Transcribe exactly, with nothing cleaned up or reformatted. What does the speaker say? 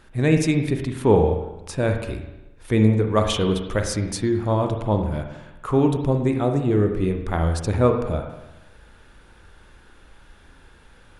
In eighteen fifty-four, Turkey, feeling that Russia was pressing too hard upon her, called upon the other European powers to help her.